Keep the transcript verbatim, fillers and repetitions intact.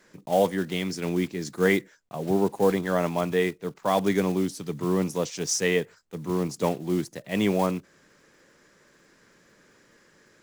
all of your games in a week is great. Uh, we're recording here on a Monday. They're probably going to lose to the Bruins. Let's just say it. The Bruins don't lose to anyone.